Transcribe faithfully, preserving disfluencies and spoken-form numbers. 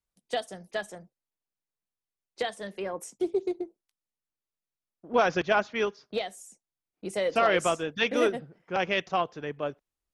Justin, Justin. Justin Fields. What, I said Josh Fields? Yes. You said it Sorry twice. about that. They good. I can't talk today, but